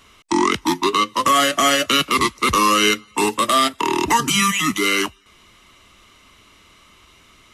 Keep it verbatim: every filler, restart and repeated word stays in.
I, I, I, I, I, I, I,